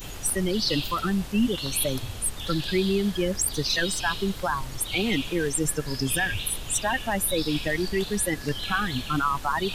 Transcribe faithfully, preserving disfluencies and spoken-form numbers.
Destination for unbeatable savings. From premium gifts to show-stopping flowers and irresistible desserts. Start by saving thirty-three percent with Prime on all body